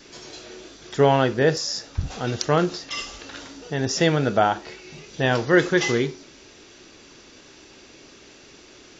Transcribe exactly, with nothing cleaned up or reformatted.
drawn like this on the front, and the same on the back. Now very quickly,